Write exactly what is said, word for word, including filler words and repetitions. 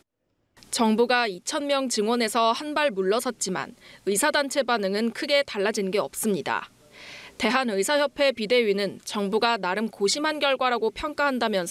정부가 이천 명 증원에서 한 발 물러섰지만 의사단체 반응은 크게 달라진 게 없습니다. 대한의사협회 비대위는 정부가 나름 고심한 결과라고 평가한다면서